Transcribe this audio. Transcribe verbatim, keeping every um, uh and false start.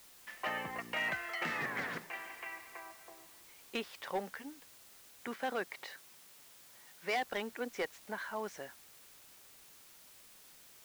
Ich trunken, du verrückt. Wer bringt uns jetzt nach Hause?